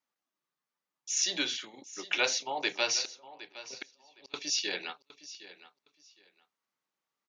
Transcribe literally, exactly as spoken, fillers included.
Ci-dessous, le classement des passeurs officiels.